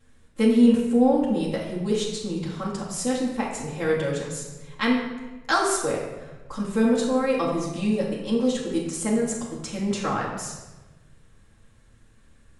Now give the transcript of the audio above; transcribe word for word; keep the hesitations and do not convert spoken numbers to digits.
Then he informed me that he wished me to hunt up certain facts in Herodotus and elsewhere, confirmatory of his view that the English were the descendants of the ten tribes.